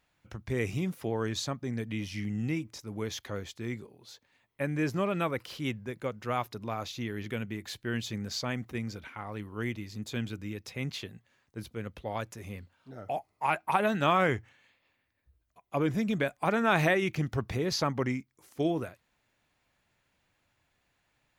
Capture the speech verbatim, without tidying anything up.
prepare him for is something that is unique to the West Coast Eagles. And there's not another kid that got drafted last year who's going to be experiencing the same things that Harley Reid is in terms of the attention that's been applied to him. No. I, I, I don't know. I've been thinking about, I don't know how you can prepare somebody for that.